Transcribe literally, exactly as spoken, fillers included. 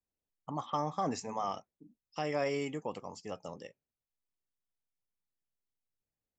あ、まあ、半々ですね。まあ、海外旅行とかも好きだったので。